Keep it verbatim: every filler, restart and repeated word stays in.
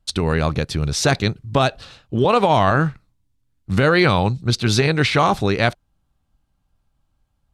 story I'll get to in a second. But one of our very own, Mister Xander Schauffele, after